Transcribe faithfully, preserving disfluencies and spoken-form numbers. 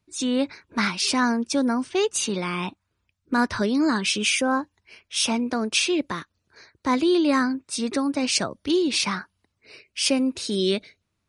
己马上就能飞起来。猫头鹰老师说，扇动翅膀，把力量集中在手臂上，身体